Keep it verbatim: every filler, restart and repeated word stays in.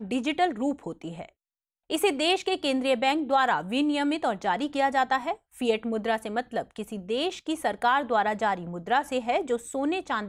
Digital रूप होती है। इसे देश के केंद्रीय बैंक द्वारा विनियमित और जारी किया जाता है। फिएट मुद्रा से मतलब किसी देश की सरकार द्वारा जारी मुद्रा से है जो सोने चांदी